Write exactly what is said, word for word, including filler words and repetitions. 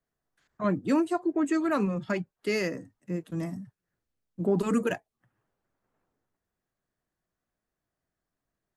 あ、よんひゃくごじゅうグラム入って、えっとね、ごドルぐらい。